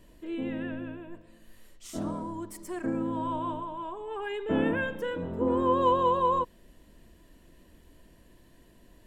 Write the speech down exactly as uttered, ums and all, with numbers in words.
Ihr schaut träumend empor.